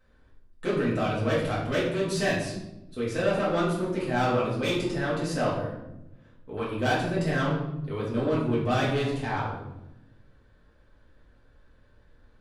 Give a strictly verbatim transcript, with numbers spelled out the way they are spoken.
Gudbrand thought his wife talked right good sense, so he set off at once with the cow on his way to town to sell her. But when he got to the town, there was no one who would buy his cow.